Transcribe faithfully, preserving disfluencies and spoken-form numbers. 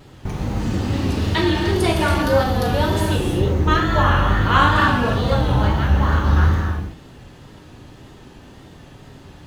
อันนี้คุณใจกังวลเรื่องสิวมากกว่าว่ากังวลเรื่องรอยมากกว่าค่ะ